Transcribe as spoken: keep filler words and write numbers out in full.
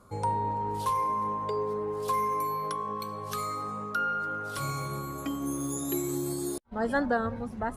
Nós andamos bastante.